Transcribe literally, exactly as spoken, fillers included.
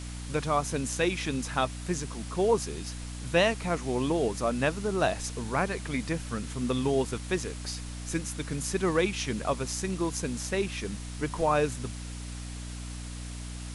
that our sensations have physical causes, their causal laws are nevertheless radically different from the laws of physics, since the consideration of a single sensation requires the